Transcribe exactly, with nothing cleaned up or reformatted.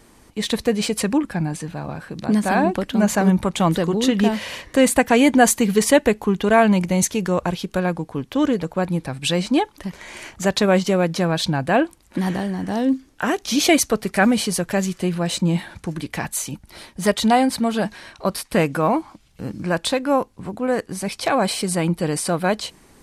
Jeszcze wtedy się cebulka nazywała chyba, na tak? Samym początku. Na samym początku. Cebulka. Czyli to jest taka jedna z tych wysepek kulturalnych Gdańskiego Archipelagu Kultury, dokładnie ta w Brzeźnie. Tak. Zaczęłaś działać, działasz nadal. Nadal, nadal. A dzisiaj spotykamy się z okazji tej właśnie publikacji. Zaczynając może od tego, dlaczego w ogóle zechciałaś się zainteresować